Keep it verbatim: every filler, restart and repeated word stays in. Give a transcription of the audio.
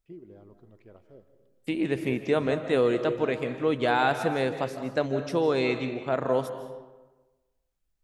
a lo que uno quiera hacer. Sí, definitivamente. Ahorita, por ejemplo, ya se me facilita mucho eh, dibujar rostros